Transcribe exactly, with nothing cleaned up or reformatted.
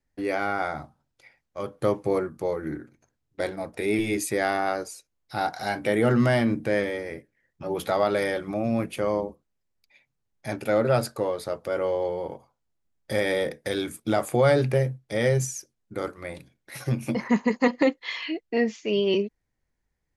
Ya optó por, por ver noticias. A- anteriormente me gustaba leer mucho, entre otras cosas, pero eh, el, la fuerte es dormir. Sí,